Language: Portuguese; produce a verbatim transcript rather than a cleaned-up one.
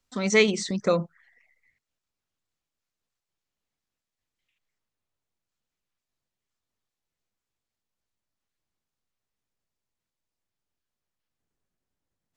É isso, então.